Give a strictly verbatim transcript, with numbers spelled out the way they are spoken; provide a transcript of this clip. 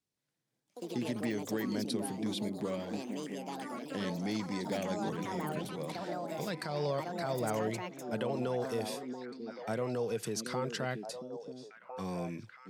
He could be a great mentor for Deuce McBride, and maybe a guy like Gordon Hayward as well. I like Kyle, Kyle Lowry. I don't know if I don't know if his contract um,